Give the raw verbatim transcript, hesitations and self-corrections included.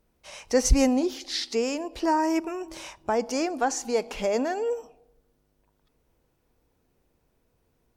Dass wir nicht stehen bleiben bei dem, was wir kennen,